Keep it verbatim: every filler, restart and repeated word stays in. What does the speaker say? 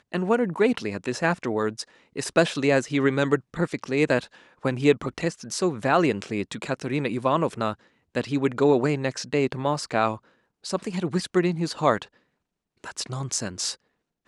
and wondered greatly at this afterwards, especially as he remembered perfectly that when he had protested so valiantly to Katerina Ivanovna that he would go away next day to Moscow, something had whispered in his heart, "That's nonsense."